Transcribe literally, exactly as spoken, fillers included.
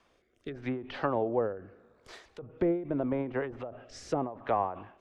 is the eternal Word. The babe in the manger is the Son of God.